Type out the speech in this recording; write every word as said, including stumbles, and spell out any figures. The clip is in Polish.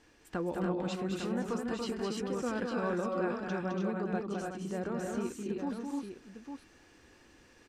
Stało ono poświęcone postaci włoskiego archeologa Giovanniego Battisti da Rossi